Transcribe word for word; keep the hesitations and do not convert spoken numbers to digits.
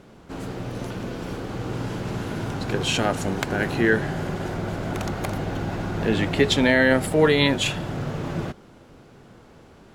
Let's get a shot from back here. There's your kitchen area, forty inch